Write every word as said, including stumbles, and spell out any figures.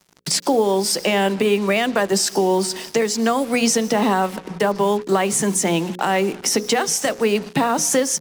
schools and being ran by the schools, there's no reason to have double licensing. I suggest that we pass this